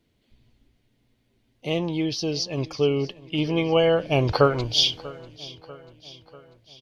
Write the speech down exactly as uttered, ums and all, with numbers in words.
In uses include evening wear and curtains.